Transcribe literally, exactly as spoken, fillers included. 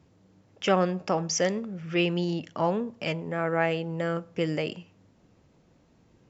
John Thomson Remy Ong and Naraina Pillai